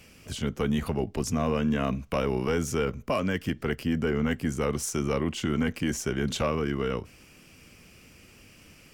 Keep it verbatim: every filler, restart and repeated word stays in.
Znači to njihova upoznavanja, pa evo veze, pa neki prekidaju, neki se zaručuju, neki se vjenčavaju, evo.